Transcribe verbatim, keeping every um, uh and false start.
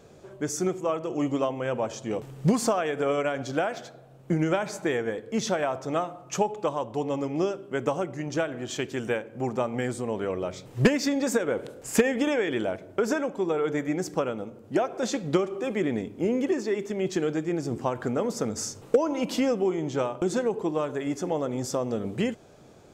ve sınıflarda uygulanmaya başlıyor. Bu sayede öğrenciler üniversiteye ve iş hayatına çok daha donanımlı ve daha güncel bir şekilde buradan mezun oluyorlar. Beşinci sebep, sevgili veliler, özel okullara ödediğiniz paranın yaklaşık dörtte birini İngilizce eğitimi için ödediğinizin farkında mısınız? on iki yıl boyunca özel okullarda eğitim alan insanların bir